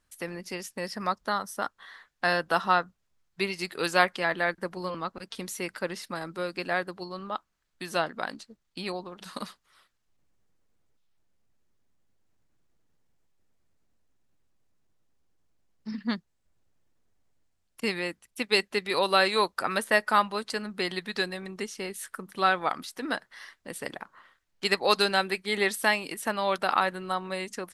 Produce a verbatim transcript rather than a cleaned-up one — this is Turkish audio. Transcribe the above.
sistemin içerisinde yaşamaktansa e, daha biricik özerk yerlerde bulunmak ve kimseye karışmayan bölgelerde bulunmak güzel bence. İyi olurdu. Tibet, Tibet'te bir olay yok. Ama mesela Kamboçya'nın belli bir döneminde şey sıkıntılar varmış değil mi? Mesela gidip o dönemde gelirsen sen orada aydınlanmaya